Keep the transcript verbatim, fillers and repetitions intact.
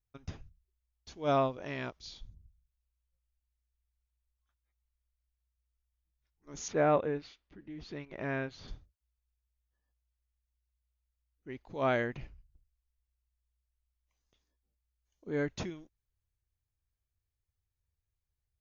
twelve amps. The cell is producing as required. We are to